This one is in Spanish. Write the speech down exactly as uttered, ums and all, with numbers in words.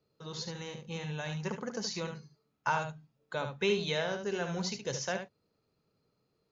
en la interpretación a capella de la música sacra